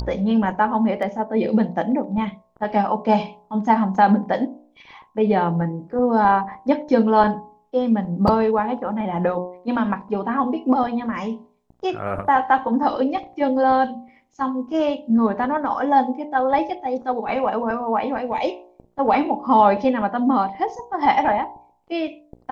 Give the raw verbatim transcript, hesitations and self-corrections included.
Tự nhiên mà tao không hiểu tại sao tao giữ bình tĩnh được nha. Tao kêu ok, không sao không sao, bình tĩnh. Bây giờ mình cứ uh, nhấc chân lên, cái mình bơi qua cái chỗ này là được. Nhưng mà mặc dù tao không biết bơi nha mày, cái Ờ. tao tao cũng thử nhấc chân lên, xong cái người tao nó nổi lên, cái tao lấy cái tay tao quẩy quẩy quẩy quẩy quẩy quẩy quẩy. Tao quẩy một hồi, khi nào mà tao mệt hết sức có thể rồi á, cái